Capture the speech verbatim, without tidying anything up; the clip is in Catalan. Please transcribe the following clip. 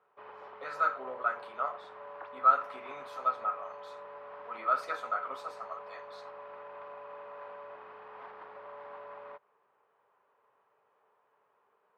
És de color blanquinós i va adquirint zones marrons. Olivàcies o negroses amb el temps.